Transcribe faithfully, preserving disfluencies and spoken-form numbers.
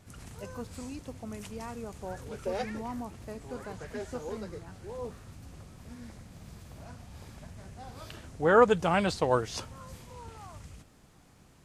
È costruito come il diario apocrifo di un uomo affetto da schizofrenia. Where are the dinosaurs?